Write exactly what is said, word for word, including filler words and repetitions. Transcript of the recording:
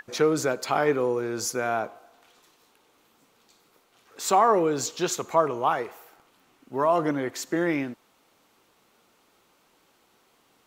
I chose that title is that sorrow is just a part of life. We're all going to experience